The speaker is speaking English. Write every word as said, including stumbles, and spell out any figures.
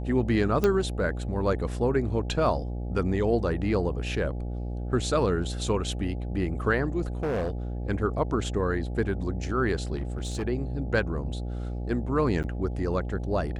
He will be in other respects more like a floating hotel than the old ideal of a ship, her cellars, so to speak, being crammed with coal and her upper stories fitted luxuriously for sitting and bedrooms and brilliant with the electric light.